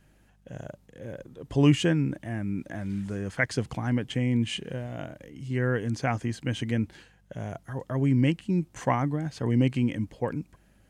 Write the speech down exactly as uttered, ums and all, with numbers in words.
uh, uh, pollution and, and the effects of climate change uh, here in Southeast Michigan, uh, are, are we making progress? Are we making important